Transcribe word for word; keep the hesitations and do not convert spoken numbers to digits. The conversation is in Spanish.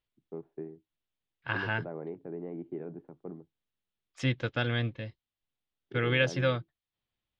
Entonces, siendo el Ajá, protagonista tenía que girar de esa forma. sí, totalmente. Pero Pero hubiera igual, sido,